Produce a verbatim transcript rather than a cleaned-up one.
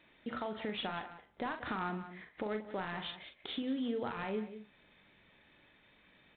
cultureshot.com forward slash QUIs